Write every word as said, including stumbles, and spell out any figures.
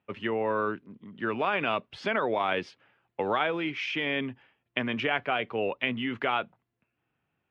of your your lineup center-wise, O'Reilly, Shin, and then Jack Eichel, and you've got